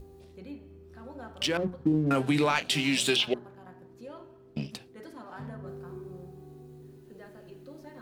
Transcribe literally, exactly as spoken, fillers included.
Jadi kamu nggak perlu Just, uh, we like to use this word. Perkara kecil, dia tuh selalu ada buat kamu. Sejak saat itu saya